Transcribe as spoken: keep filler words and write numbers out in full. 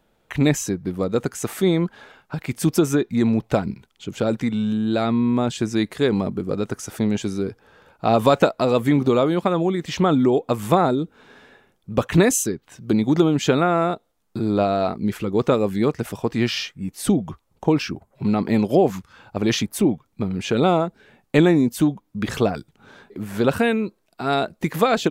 בכנסת, בוועדת הכספים, הקיצוץ הזה ימותן. עכשיו שאלתי למה שזה יקרה, מה בוועדת הכספים יש איזה אהבת ערבים גדולה במיוחד, אמרו לי, תשמע, לא, אבל בכנסת, בניגוד לממשלה, למפלגות הערביות לפחות יש ייצוג כלשהו. אמנם אין רוב, אבל יש ייצוג. בממשלה אין להן ייצוג בכלל. ולכן התקווה של